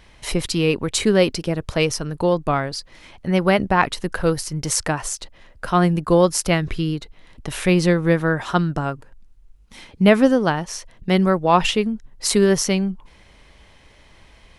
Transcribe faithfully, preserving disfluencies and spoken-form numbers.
fifty-eight were too late to get a place on the gold bars, and they went back to the coast in disgust, calling the gold stampede the Fraser River humbug. Nevertheless, men were washing, sluicing,